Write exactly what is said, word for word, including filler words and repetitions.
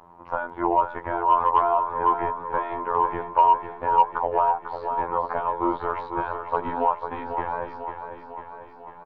Sometimes you watch a guy run around, he'll get banged or he'll get bumped, and he'll collapse, and they'll kind of lose their snap, but you watch these guys.